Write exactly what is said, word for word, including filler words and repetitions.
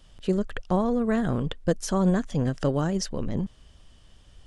She looked all around, but saw nothing of the wise woman.